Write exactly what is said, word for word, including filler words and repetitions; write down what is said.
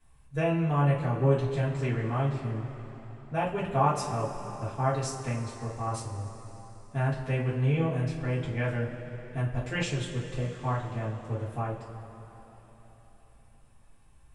Then Monica would gently remind him that with God's help, the hardest things were possible, and they would kneel and pray together, and Patricius would take heart again for the fight.